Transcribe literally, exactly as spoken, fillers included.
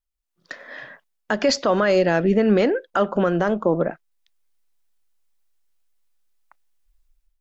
Aquest home era, evidentment, el comandant Cobra.